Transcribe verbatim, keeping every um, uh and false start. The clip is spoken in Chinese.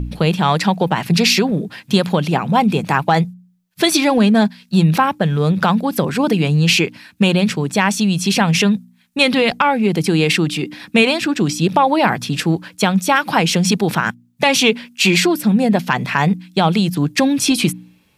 回调超过 百分之十五， 跌破两万点大关。分析认为呢，引发本轮港股走弱的原因是美联储加息预期上升。面对二月的就业数据，美联储主席鲍威尔提出将加快升息步伐，但是指数层面的反弹要立足中期去